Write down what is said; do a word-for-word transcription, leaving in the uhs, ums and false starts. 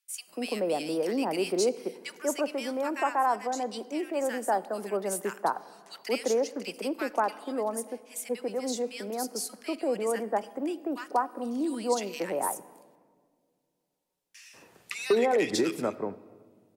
cinco seis seis em Alegrete e o procedimento à caravana de interiorização do governo do estado. O trecho de trinta e quatro quilômetros recebeu investimentos superiores a trinta e quatro milhões de reais. Em Alegrete, na fronteira.